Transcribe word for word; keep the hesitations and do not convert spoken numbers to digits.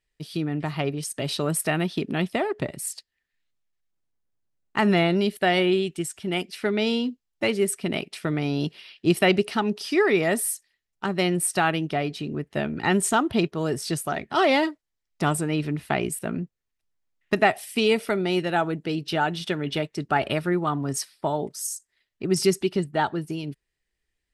a human behavior specialist and a hypnotherapist. And then if they disconnect from me, they disconnect from me. If they become curious, I then start engaging with them. And some people, it's just like, oh yeah, doesn't even faze them. But that fear from me that I would be judged and rejected by everyone was false. It was just because that was the